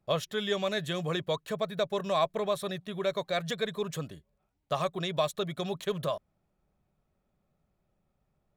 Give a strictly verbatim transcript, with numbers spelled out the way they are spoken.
ଅଷ୍ଟ୍ରେଲୀୟମାନେ ଯେଉଁଭଳି ପକ୍ଷପାତିତାପୂର୍ଣ୍ଣ ଆପ୍ରବାସ ନୀତିଗୁଡ଼ାକ କାର୍ଯ୍ୟକାରୀ କରୁଛନ୍ତି, ତାହାକୁ ନେଇ ବାସ୍ତବିକ ମୁଁ କ୍ଷୁବ୍ଧ।